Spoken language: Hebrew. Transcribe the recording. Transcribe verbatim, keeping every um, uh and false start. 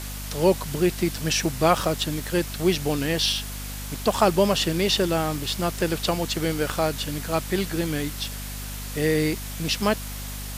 רוק בריטית משובחת שנקראת וישבון אש, מתוך האלבום השני שלה בשנת אלף תשע מאות שבעים ואחת שנקרא פילגרימייג'. נשמע